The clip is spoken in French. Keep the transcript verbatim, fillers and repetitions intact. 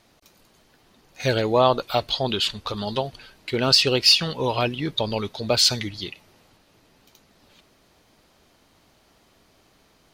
Hereward apprend de son commandant que l'insurrection aura lieu pendant le combat singulier.